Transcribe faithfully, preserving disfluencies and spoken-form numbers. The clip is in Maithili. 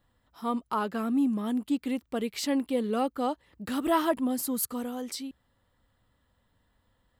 हम आगामी मानकीकृत परीक्षणकेँ लय कऽ घबराहट महसूस कऽ रहल छी।